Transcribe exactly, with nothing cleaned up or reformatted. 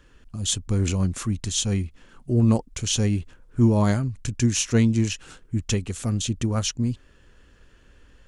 I suppose I'm free to say, or not to say, who I am to two strangers who take a fancy to ask me.